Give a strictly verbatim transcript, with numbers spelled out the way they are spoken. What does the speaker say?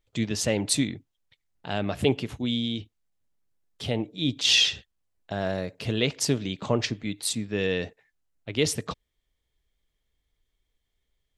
do the same too. Um, I think if we can each uh, collectively contribute to the, I guess, the